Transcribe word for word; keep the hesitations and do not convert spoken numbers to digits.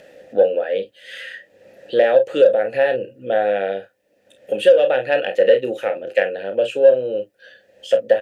วงไว้แล้วเผื่อบางท่านมาผมเชื่อว่าบางท่านอาจจะได้ดูข่าวเหมือนกันนะครับว่าช่วงสัปดาห์